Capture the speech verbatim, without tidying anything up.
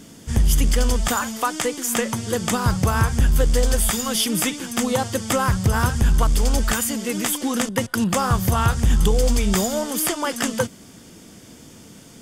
Știi că nu tac, fac texte, le bag, bag. Fetele sună și-mi zic, puia te plac, plac. Patronul case de discuri de când bani fac. două mii nouă nu se mai cântă